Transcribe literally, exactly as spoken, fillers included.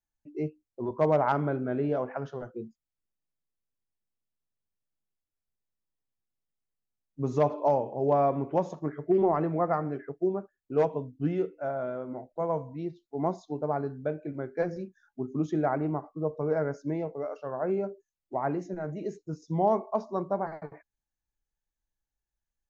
ايه الرقابه العامه الماليه او الحاجه شبه كده. بالظبط اه، هو متوثق من الحكومه وعليه مراجعه من الحكومه، اللي هو تطبيق آه معترف بيه في مصر وتابع للبنك المركزي، والفلوس اللي عليه محطوطه بطريقه رسميه وطريقه شرعيه، وعليه صناديق استثمار اصلا تبع